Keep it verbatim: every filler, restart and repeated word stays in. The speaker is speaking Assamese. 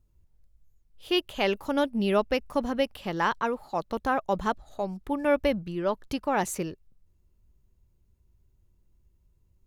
সেই খেলখনত নিৰপেক্ষভাৱে খেলা আৰু সততাৰ অভাৱ সম্পূৰ্ণৰূপে বিৰক্তিকৰ আছিল।